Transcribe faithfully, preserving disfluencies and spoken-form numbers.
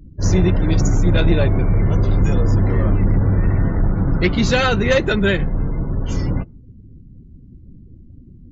Decidi aqui neste seguir à direita. Antes de dela-se acabar. É aqui já à direita, André.